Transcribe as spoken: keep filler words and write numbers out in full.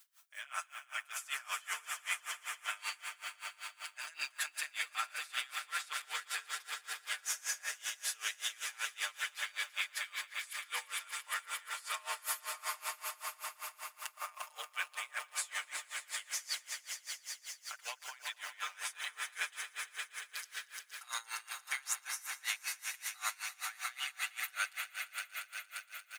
Yeah, I, I can see how you would be. And then continue. Uh, you were supported. Yes, so you had the opportunity to, to lower the part of yourself uh, openly and was unique. At what point did you realize that you were good? Um, there's this thing, um, I believe that